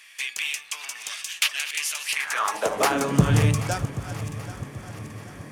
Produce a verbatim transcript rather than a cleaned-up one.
Он добавил нули.